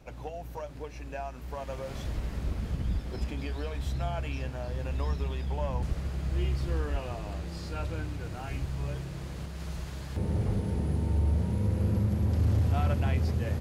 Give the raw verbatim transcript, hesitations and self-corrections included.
A cold front pushing down in front of us, which can get really snotty in a, in a northerly blow. These are uh, seven to nine foot. Not a nice day.